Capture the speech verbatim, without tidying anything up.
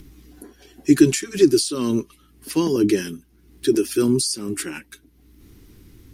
He contributed the song "Fall Again" to the film's soundtrack.